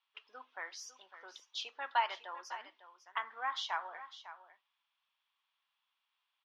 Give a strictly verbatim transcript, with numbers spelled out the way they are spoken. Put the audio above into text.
Bloopers include Cheaper by the Dozen and Rush Hour.